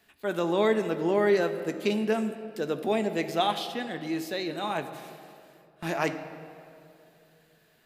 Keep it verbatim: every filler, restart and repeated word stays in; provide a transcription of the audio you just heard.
for the Lord and the glory of the kingdom to the point of exhaustion? Or do you say, you know, I've, I, I